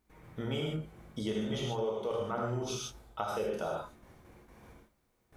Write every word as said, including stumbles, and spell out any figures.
Mi y el mismo doctor Magnus acepta.